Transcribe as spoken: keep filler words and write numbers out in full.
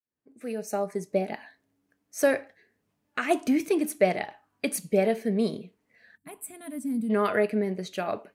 for yourself is better. So I do think it's better. It's better for me. I ten out of ten do not recommend this job.